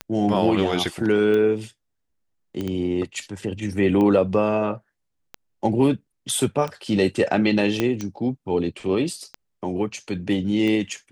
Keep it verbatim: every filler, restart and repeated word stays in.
où en Bah, en gros, il vrai, y a ouais, un j'ai compris. fleuve et tu peux faire du vélo là-bas. En gros, ce parc, il a été aménagé du coup pour les touristes. En gros, tu peux te baigner, tu